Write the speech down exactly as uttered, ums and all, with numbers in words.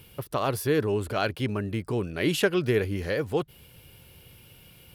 رفتار سے روزگار کی منڈی کو نئی شکل دے رہی ہے وہ